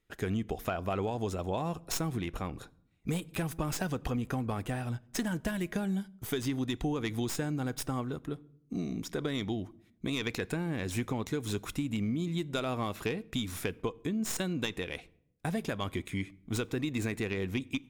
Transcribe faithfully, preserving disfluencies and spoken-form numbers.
reconnu pour faire valoir vos avoirs sans vous les prendre. Mais quand vous pensez à votre premier compte bancaire, tu sais, dans le temps à l'école, là, vous faisiez vos dépôts avec vos scènes dans la petite enveloppe, là. Hum, c'était bien beau. Mais avec le temps, à ce vieux compte-là vous a coûté des milliers de dollars en frais, puis vous ne faites pas une scène d'intérêt. Avec la banque Q, vous obtenez des intérêts élevés et